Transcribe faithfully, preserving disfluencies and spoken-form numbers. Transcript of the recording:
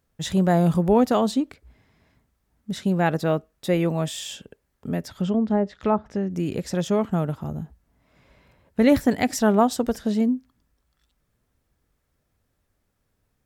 misschien bij hun geboorte al ziek. Misschien waren het wel twee jongens met gezondheidsklachten die extra zorg nodig hadden. Wellicht een extra last op het gezin.